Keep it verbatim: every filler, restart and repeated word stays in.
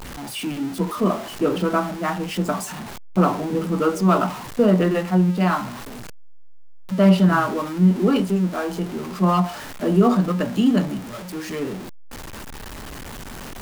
啊去做客，有的时候到他们家去吃早餐，我老公就负责做了。对对对，他就是这样的。但是呢，我们我也接触到一些，比如说，呃，也有很多本地的那个，就是